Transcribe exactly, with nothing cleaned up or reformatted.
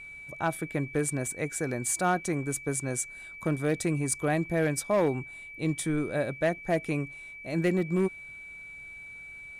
African business excellence, starting this business, converting his grandparents' home into a backpacking, and then it moved